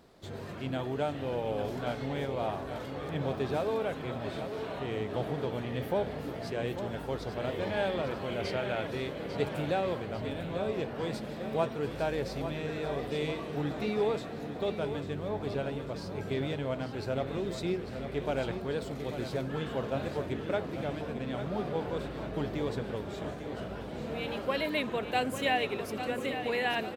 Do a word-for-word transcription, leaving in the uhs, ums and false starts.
Inaugurando una nueva embotelladora que hemos, eh, en conjunto con INEFOP, se ha hecho un esfuerzo para tenerla, después la sala de destilado, que también es nueva, y después cuatro hectáreas y medio de cultivos totalmente nuevos que ya el año que viene van a empezar a producir, que para la escuela es un potencial muy importante porque prácticamente teníamos muy pocos cultivos en producción. Bien, ¿y cuál es la importancia de que los estudiantes puedan